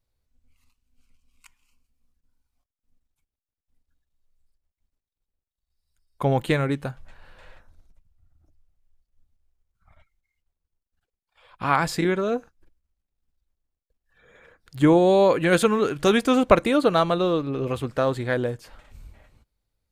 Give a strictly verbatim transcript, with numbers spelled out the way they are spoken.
¿Como quién ahorita? Ah, sí, ¿verdad? Yo, yo eso no, ¿tú has visto esos partidos o nada más los, los resultados y highlights?